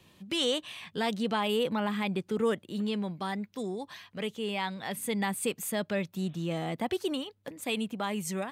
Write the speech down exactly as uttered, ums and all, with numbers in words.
B, lagi baik malahan dia turut ingin membantu mereka yang senasib seperti dia. Tapi kini, saya Niti Bahizra,